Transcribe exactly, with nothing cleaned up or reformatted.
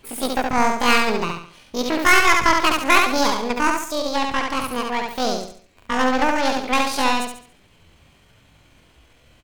to see Football Down Under. You can find our podcast right here in the Pulse Studio Podcast Network feed, along with all the other great shows